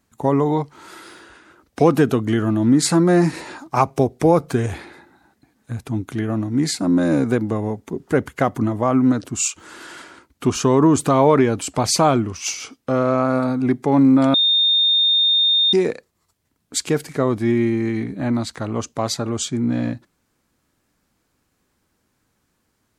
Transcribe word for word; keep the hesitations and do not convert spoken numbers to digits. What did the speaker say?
οικόλογο, πότε τον κληρονομήσαμε, από πότε τον κληρονομήσαμε, δεν πρέπει κάπου να βάλουμε τους, τους ορούς, τα όρια, τους πασάλους. Ε, λοιπόν, και σκέφτηκα ότι ένας καλός πάσαλος είναι